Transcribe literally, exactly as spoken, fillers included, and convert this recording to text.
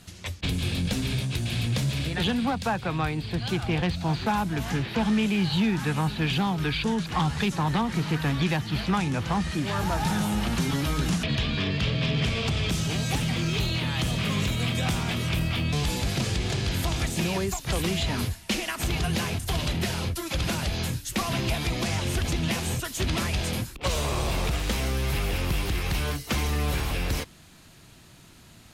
Je ne vois pas comment une société responsable peut fermer les yeux devant ce genre de choses en prétendant que c'est un divertissement inoffensif. Noise pollution.